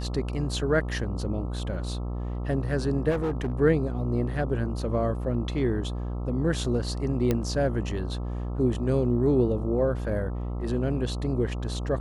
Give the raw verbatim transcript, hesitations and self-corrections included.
domestic insurrections amongst us, and has endeavored to bring on the inhabitants of our frontiers the merciless Indian savages, whose known rule of warfare is an undistinguished destruction